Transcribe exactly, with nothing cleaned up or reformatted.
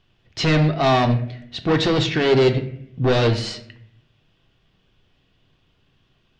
Tim, um, Sports Illustrated was